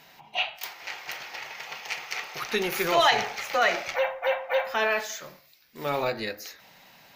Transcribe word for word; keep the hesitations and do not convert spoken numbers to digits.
Ух ты, нифига. Стой, стой. Хорошо. Молодец.